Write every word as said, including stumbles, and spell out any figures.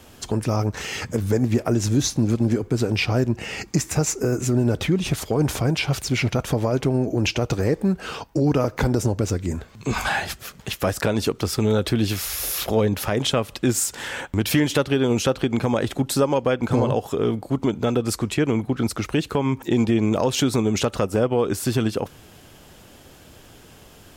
Grundlagen. Wenn wir alles wüssten, würden wir auch besser entscheiden. Ist das äh, so eine natürliche Freund-Feindschaft zwischen Stadtverwaltung und Stadträten oder kann das noch besser gehen? Ich, ich weiß gar nicht, ob das so eine natürliche Freund-Feindschaft ist. Mit vielen Stadträtinnen und Stadträten kann man echt gut zusammenarbeiten, kann ja. man auch äh, gut miteinander diskutieren und gut ins Gespräch kommen. In den Ausschüssen und im Stadtrat selber ist sicherlich auch